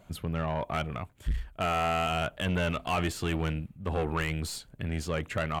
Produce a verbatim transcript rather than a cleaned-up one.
when they're all, I don't know. Uh, and then obviously when the whole rings and he's like trying to